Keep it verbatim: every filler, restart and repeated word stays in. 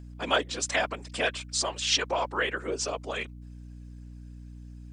I might just happen to catch some ship operator who is up late.